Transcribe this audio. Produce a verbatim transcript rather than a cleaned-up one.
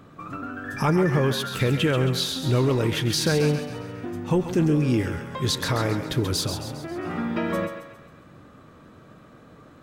I'm your host, Ken Jones, no relation, saying, hope the new year is kind to us all.